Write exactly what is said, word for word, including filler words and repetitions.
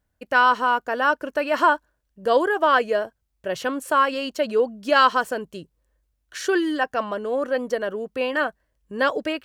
एताः कलाकृतयः गौरवाय, प्रशंसायै च योग्याः सन्ति, क्षुल्लकमनोरञ्जनरूपेण न उपेक्ष्यन्ते।